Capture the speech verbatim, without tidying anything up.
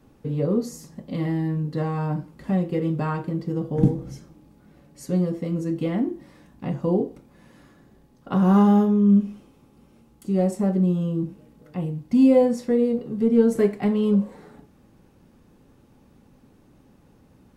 videos and uh, kind of getting back into the whole swing of things again, I hope. Um, do you guys have any ideas for any videos? Like, I mean,